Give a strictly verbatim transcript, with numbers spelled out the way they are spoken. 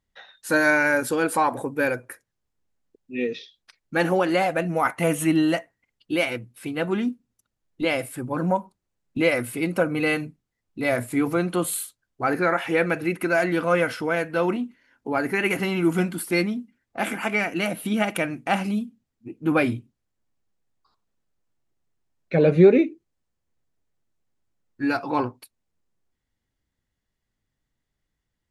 س- سؤال صعب، خد بالك. ماشي. من هو اللاعب المعتزل؟ لعب في نابولي، لعب في بارما، لعب في انتر ميلان، لعب في يوفنتوس، وبعد كده راح ريال مدريد كده قال لي غير شويه الدوري، وبعد كده رجع تاني ليوفنتوس تاني. اخر حاجه لعب فيها كان اهلي دبي. كالافيوري. لا غلط.